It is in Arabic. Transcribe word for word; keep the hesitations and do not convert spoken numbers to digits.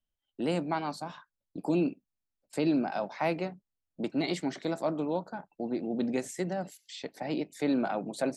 ليه بمعنى صح يكون فيلم او حاجه بتناقش مشكله في ارض الواقع وب- وبتجسدها في ش- في هيئه فيلم او مسلسل